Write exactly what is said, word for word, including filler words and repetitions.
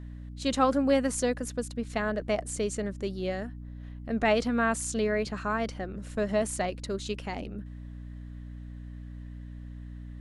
She told him where the circus was to be found at that season of the year, and bade him ask Sleary to hide him, for her sake, till she came.